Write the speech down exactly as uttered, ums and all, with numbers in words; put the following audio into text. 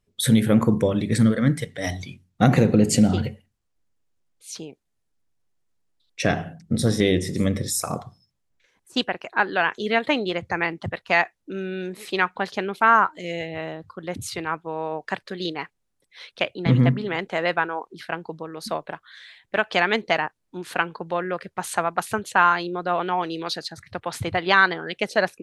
sono i francobolli, che sono veramente belli, anche da Sì, collezionare. sì. Cioè, non so se, se ti è mai interessato. Sì, perché allora, in realtà indirettamente, perché mh, fino a qualche anno fa eh, collezionavo cartoline che Mhm. inevitabilmente avevano il francobollo sopra, però chiaramente era un francobollo che passava abbastanza in modo anonimo, cioè c'era scritto Poste Italiane, non è che c'era scritto